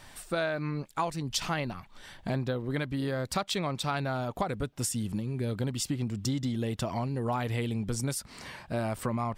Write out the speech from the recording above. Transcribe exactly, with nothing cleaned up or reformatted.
Um, out in China, and uh, we're going to be uh, touching on China quite a bit this evening. Uh, we're going to be speaking to Didi later on, a ride-hailing business uh, from out